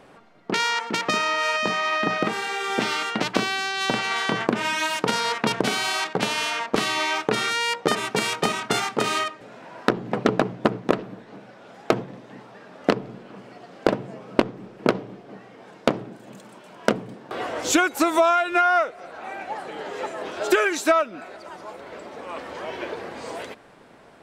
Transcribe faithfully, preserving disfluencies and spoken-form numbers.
Schützenvereine! Stillstand!